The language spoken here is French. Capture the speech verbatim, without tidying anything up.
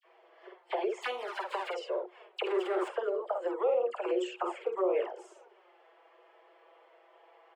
Alexander Takakato, Individual Fellow of the Royal College of Librarians.